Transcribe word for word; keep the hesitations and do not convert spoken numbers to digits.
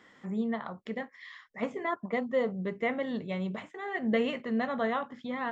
حزينة أو كده، باحس إنها بجد بتعمل يعني باحس إن أنا اتضايقت إن أنا ضيّعت فيها